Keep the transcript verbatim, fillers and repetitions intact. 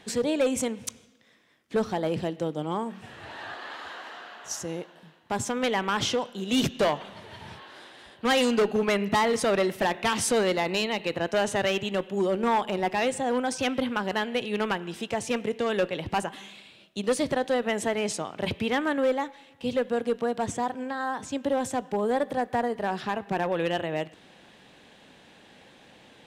Seré y le dicen, floja la hija del Toto, ¿no? Sí. Pásame la mayo y listo. No hay un documental sobre el fracaso de la nena que trató de hacer reír y no pudo. No, en la cabeza de uno siempre es más grande y uno magnifica siempre todo lo que les pasa. Y entonces trato de pensar eso. Respirá, Manuela, ¿qué es lo peor que puede pasar? Nada, siempre vas a poder tratar de trabajar para volver a revertir.